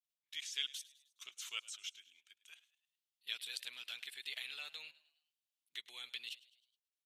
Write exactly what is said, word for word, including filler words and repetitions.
dich selbst kurz vorzustellen, bitte. Ja, zuerst einmal danke für die Einladung. Geboren bin ich